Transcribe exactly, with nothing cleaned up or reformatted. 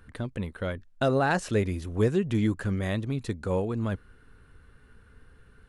The company cried, "Alas, ladies, whither do you command me to go in my